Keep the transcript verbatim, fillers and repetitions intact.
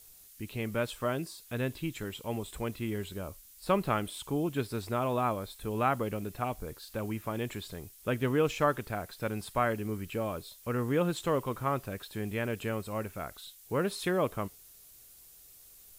became best friends, and then teachers almost twenty years ago. Sometimes school just does not allow us to elaborate on the topics that we find interesting, like the real shark attacks that inspired the movie Jaws, or the real historical context to Indiana Jones artifacts. Where does serial come